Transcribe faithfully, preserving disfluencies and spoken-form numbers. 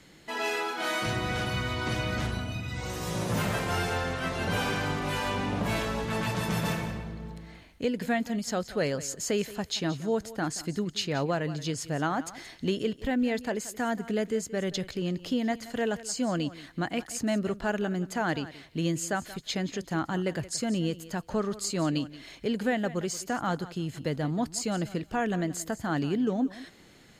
Il-Gvern ta' New South Wales se jiffaċċja vot ta' sfiduċja wara li ġie żvelat li il-Premier tal-Istat Gladys Berejiklian kienet f'relazzjoni ma' ex membru parlamentari li jinsab fiċ-ċentru ta' allegazzjonijiet ta' korruzzjoni. Il-Gvern Laburista għadu kif beda mozzjoni fil-Parlament Statali llum